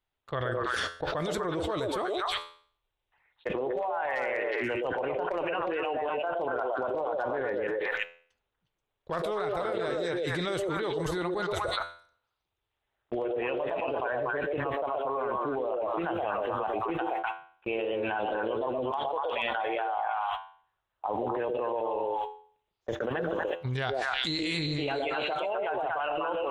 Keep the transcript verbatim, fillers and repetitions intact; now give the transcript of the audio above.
Correcto. ¿Cuándo se produjo el hecho? Se produjo, eh, los socorristas por lo menos se dieron cuenta sobre las cuatro de la tarde de ayer. cuatro de la tarde de ayer. ¿Y quién lo descubrió? ¿Cómo se dieron cuenta? Pues se dieron cuenta porque parece ser que no estaba solo en el cubo de la piscina, sino en la piscina. Que en alrededor de algún banco también había algún que otro excremento. Ya. Y, y, y alguien al chapó y al chaparlo